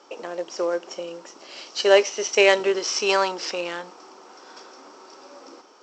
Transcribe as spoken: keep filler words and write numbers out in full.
not absorb things. She likes to stay under the ceiling fan.